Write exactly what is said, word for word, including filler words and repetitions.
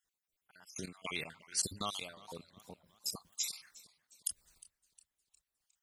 a su novia, a su novia con, con